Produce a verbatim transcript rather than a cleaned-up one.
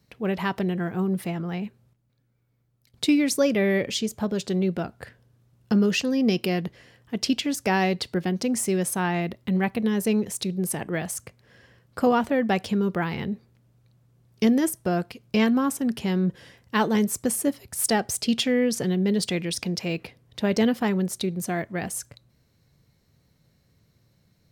what had happened in her own family. Two years later, she's published a new book, Emotionally Naked, A Teacher's Guide to Preventing Suicide and Recognizing Students at Risk, co-authored by Kim O'Brien. In this book, Ann Moss and Kim outline specific steps teachers and administrators can take to identify when students are at risk.